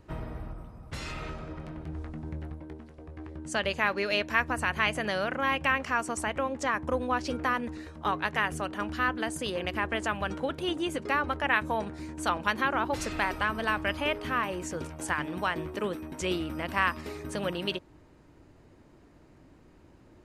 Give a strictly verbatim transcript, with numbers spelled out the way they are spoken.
สวัสดีค่ะ วี โอ เอ ภาคภาษาไทยเสนอรายการข่าวสดสายตรงจากกรุงวอชิงตันออกอากาศสดทั้งภาพและเสียงนะคะประจำวันพุธที่ยี่สิบเก้ามกราคมสองพันห้าร้อยหกสิบแปดตามเวลาประเทศไทยสุขสันต์วันตรุษจีนนะคะซึ่งวันนี้มี